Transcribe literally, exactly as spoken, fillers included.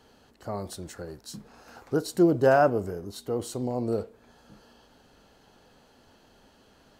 concentrates. Let's do a dab of it. Let's throw some on the